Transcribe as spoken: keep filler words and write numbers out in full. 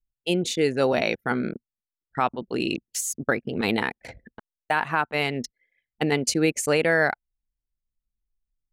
inches away from probably breaking my neck. That happened. And then two weeks later,